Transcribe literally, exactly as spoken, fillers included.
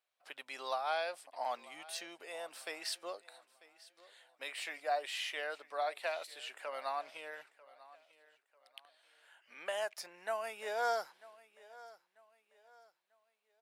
Happy to be live on YouTube and Facebook. Make sure you guys share the broadcast as you're coming on here. Metanoia.